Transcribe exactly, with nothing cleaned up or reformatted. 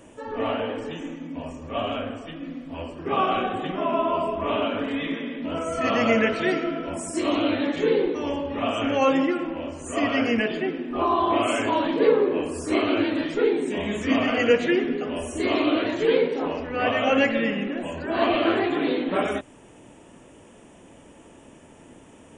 Sitting in a tree, sitting in a tree, small you, sitting in a tree, small you, sitting in a tree, sitting in a tree, sitting in a tree, riding on a green, riding on a green.